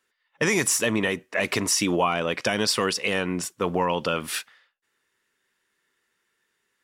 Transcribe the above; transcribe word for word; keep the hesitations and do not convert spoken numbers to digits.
I think it's, I mean, I, I can see why, like dinosaurs and the world of